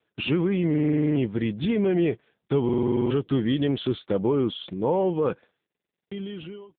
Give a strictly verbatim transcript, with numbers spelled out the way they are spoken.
живыми, невредимыми, то, может, увидимся с тобою снова, или же...